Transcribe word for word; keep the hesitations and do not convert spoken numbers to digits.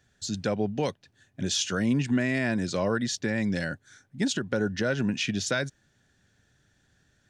is double booked, and a strange man is already staying there. Against her better judgment, she decides